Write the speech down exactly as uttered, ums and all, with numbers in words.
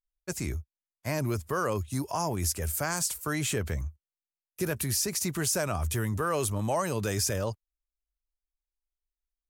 with you. And with Burrow, you always get fast, free shipping. Get up to sixty percent off during Burrow's Memorial Day sale